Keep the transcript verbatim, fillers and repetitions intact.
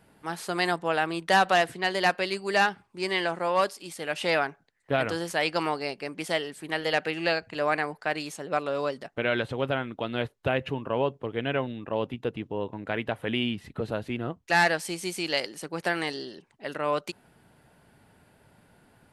más o menos por la mitad para el final de la película, vienen los robots y se lo llevan. Claro. Entonces ahí como que, que empieza el final de la película, que lo van a buscar y salvarlo de vuelta. Pero lo secuestran cuando está hecho un robot, porque no era un robotito tipo con carita feliz y cosas así, ¿no? Claro, sí, sí, sí, le, le secuestran el, el robotito.